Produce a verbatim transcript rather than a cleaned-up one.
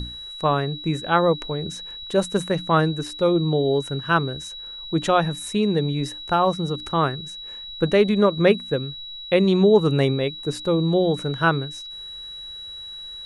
find these arrow points just as they find the stone mauls and hammers, which I have seen them use thousands of times, but they do not make them any more than they make the stone mauls and hammers.